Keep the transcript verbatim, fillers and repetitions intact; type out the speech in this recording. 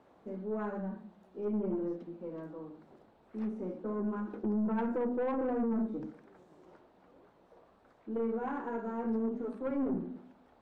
se guarda en el refrigerador y se toma un vaso por la noche. Le va a dar mucho sueño